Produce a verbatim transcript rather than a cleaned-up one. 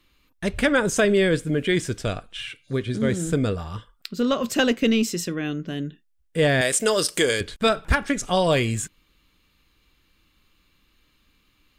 It came out the same year as the Medusa Touch, which is very mm. similar. There's a lot of telekinesis around then. Yeah, it's not as good. But Patrick's eyes...